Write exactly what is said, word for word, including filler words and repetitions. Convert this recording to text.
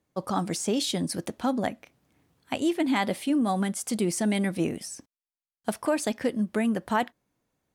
conversations with the public. I even had a few moments to do some interviews. Of course, I couldn't bring the podcast